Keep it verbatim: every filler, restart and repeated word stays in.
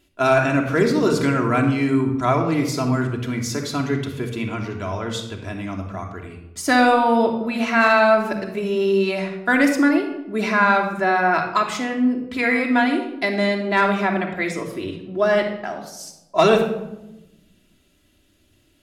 Uh, an appraisal is going to run you probably somewhere between six hundred dollars to fifteen hundred dollars, depending on the property. So we have the earnest money, we have the option period money, and then now we have an appraisal fee. What else? Other